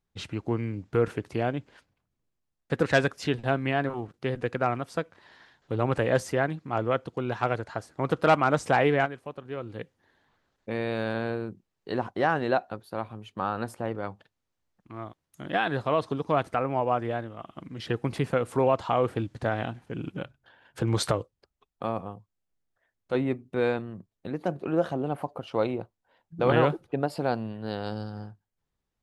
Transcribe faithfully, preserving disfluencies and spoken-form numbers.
مش بيكون بيرفكت يعني. فانت مش عايزك تشيل هم يعني، وتهدى كده على نفسك، ولا هو ما تيأس يعني، مع الوقت كل حاجه تتحسن. هو انت بتلعب مع ناس لعيبه يعني الفتره دي ولا ايه؟ آه، الح- يعني لا بصراحة مش مع ناس لعيبة أوي. اه يعني خلاص كلكم هتتعلموا مع بعض يعني، ما- مش هيكون في فرق- فروق واضحه قوي في البتاع يعني، في ال- في المستوى. اه اه. طيب آم، اللي انت بتقوله ده خلاني افكر شوية. لو انا ايوه. وقفت مثلا آه،